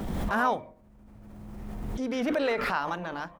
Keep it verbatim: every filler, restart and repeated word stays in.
อ้าวอีบีที่เป็นเลขามันนะนะ